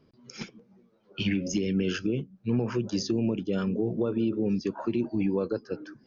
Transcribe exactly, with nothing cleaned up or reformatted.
Ibi byemejwe n'umuvugizi w'Umuryango w'Abibumbye kuri uyu wa Gatatu